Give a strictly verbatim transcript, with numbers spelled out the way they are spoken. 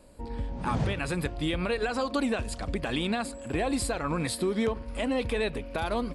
Apenas en septiembre, las autoridades capitalinas realizaron un estudio en el que detectaron